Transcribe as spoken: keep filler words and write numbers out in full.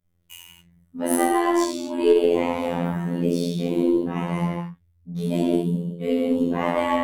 Masallaci wuri ne na wani shi ibada, gini don ibada.